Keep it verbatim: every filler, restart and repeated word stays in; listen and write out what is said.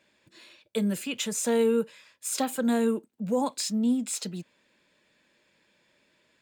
in the future. So, Stefano, what needs to be